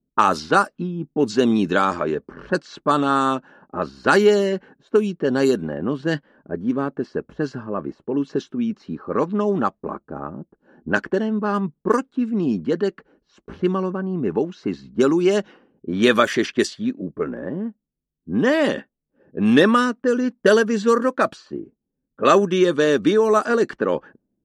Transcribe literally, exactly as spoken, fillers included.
a za í podzemní dráha je předspaná a za je stojíte na jedné noze a díváte se přes hlavy spolucestujících rovnou na plakát, na kterém vám protivný dědek s přimalovanými vousy sděluje: je vaše štěstí úplné? Ne, nemáte-li televizor do kapsy. Claudie V. Viola Elektro,